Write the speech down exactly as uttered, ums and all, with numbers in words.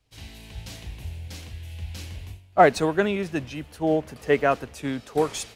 All right, so we're going to use the Jeep tool to take out the two Torx